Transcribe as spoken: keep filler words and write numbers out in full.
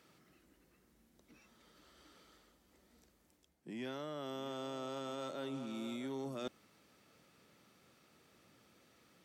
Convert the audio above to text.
يا أيها